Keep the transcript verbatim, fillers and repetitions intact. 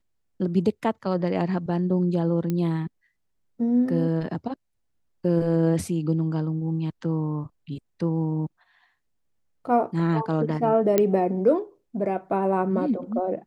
Lebih dekat kalau dari arah Bandung jalurnya ke Hmm, apa ke si Gunung Galunggungnya tuh gitu. kalau Nah, kalau kalau dari misal dari Bandung, berapa lama tuh ke